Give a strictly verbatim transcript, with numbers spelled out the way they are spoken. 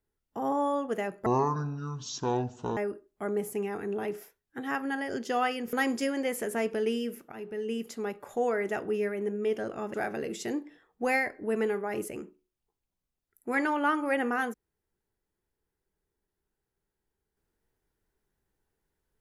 all without burning yourself out or missing out in life, and having a little joy. And I'm doing this as I believe, I believe to my core that we are in the middle of a revolution where women are rising. We're no longer in a man's